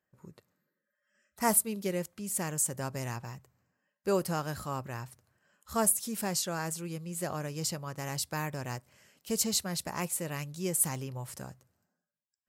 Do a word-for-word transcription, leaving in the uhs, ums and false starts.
بود. تصمیم گرفت بی سر و صدا برود. به اتاق خواب رفت. خواست کیفش را از روی میز آرایش مادرش بردارد که چشمش به عکس رنگی سلیم افتاد.